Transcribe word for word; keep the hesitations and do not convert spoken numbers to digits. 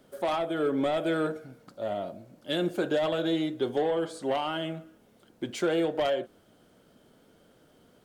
father or mother, uh, infidelity, divorce, lying, betrayal by